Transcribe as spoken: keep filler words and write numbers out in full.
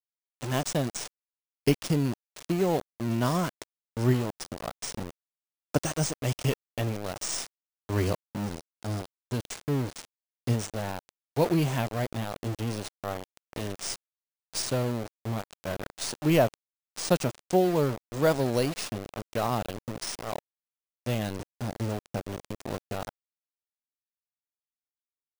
in that sense, it can feel not real to us, but that doesn't make it any less real. Uh, the truth is that what we have right now in Jesus Christ is so much better. So we have such a fuller revelation of God and himself than uh, the Old Covenant people of God.